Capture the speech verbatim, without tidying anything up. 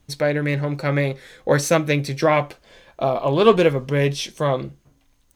Spider-Man Homecoming or something to drop uh, a little bit of a bridge from